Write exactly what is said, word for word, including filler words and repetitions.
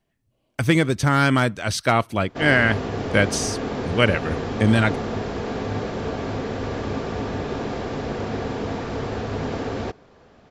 I think at the time I, I scoffed like, eh, that's whatever. And then I...